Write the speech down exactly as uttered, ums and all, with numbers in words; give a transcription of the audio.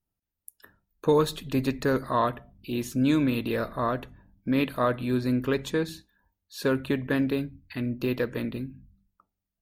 Post-digital art is new media art made art using glitches, circuit bending, and data bending.